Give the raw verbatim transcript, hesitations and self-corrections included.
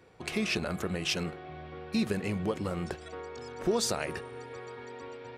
location information, even in woodland, poolside,